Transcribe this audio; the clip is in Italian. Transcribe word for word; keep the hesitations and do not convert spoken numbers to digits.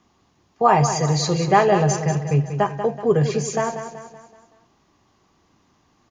Può essere solidale alla scarpetta oppure fissata